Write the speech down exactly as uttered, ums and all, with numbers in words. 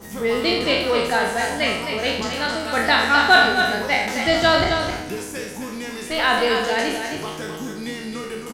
building पे कोई carbon नहीं और एक जितना कोई बड़ा नंबर हो सकता है जिसे चौदह से आगे जारी